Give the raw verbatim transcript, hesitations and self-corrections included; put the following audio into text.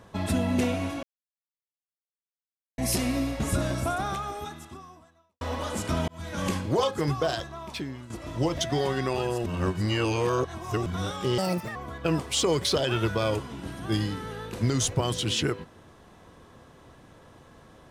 Welcome back to What's Going On. I'm so excited about the new sponsorship